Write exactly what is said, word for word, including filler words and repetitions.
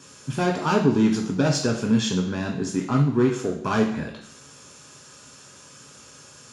In fact, I believe that the best definition of man is the ungrateful biped.